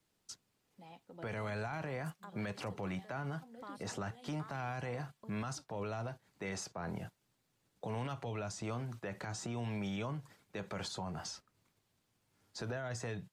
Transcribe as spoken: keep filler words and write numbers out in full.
pero el área metropolitana es la quinta área más poblada de España, con una población de casi un millón de personas. So there I said